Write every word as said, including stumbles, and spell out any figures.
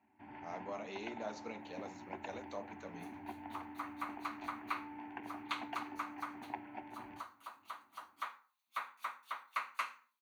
Agora ele, as branquelas, as branquelas é top também.